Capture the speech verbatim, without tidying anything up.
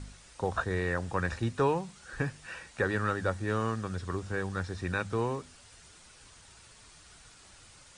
coge a un conejito que había en una habitación donde se produce un asesinato